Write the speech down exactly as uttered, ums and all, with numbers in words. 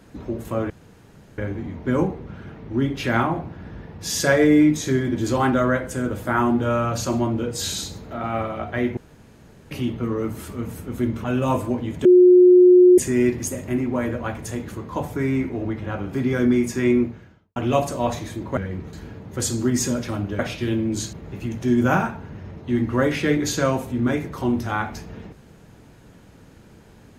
portfolio that you've built, reach out, say to the design director, the founder, someone that's uh, able keeper of, of, of I love what you've done. Is there any way that I could take you for a coffee, or we could have a video meeting? I'd love to ask you some questions for some research on questions. If you do that, you ingratiate yourself, you make a contact,